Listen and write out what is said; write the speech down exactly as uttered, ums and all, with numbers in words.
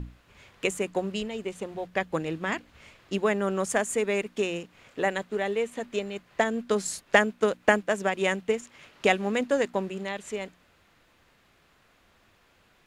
que se combina y desemboca con el mar. Y bueno, nos hace ver que la naturaleza tiene tantos, tanto, tantas variantes que al momento de combinarse